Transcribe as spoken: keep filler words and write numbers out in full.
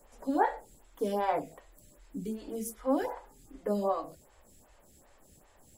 for cat. D is for dog.